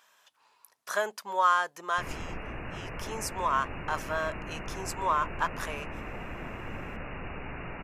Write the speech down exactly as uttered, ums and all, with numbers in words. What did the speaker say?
trente mois de ma vie et quinze mois avant et quinze mois après.